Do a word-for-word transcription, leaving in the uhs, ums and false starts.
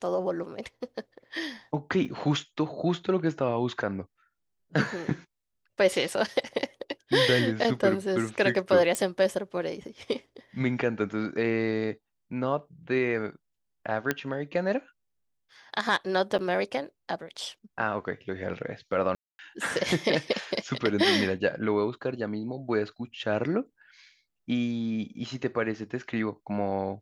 todo volumen. Ok, justo, justo lo que estaba buscando. Ujú. Pues eso. Dale, súper Entonces, creo que perfecto. podrías empezar por ahí, sí. Me encanta. Entonces, eh, Not the Average American era. Ajá, Not American Average. Ah, ok, lo dije al revés, perdón. Sí. Súper, entonces mira, ya lo voy a buscar ya mismo, voy a escucharlo y, y si te parece te escribo como